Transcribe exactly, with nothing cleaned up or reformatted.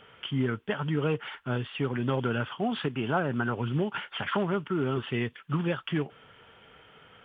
qui euh, perdurait euh, sur le nord de la France, et bien là, malheureusement, ça change un peu. Hein, c'est l'ouverture